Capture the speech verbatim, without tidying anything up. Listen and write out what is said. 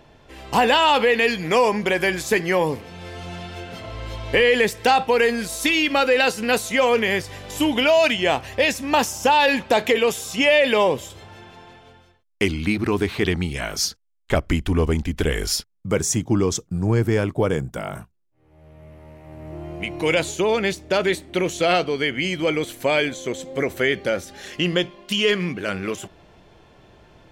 Alaben el nombre del Señor. Él está por encima de las naciones. Su gloria es más alta que los cielos. El libro de Jeremías, capítulo veintitrés, versículos nueve al cuarenta. Mi corazón está destrozado debido a los falsos profetas, y me tiemblan los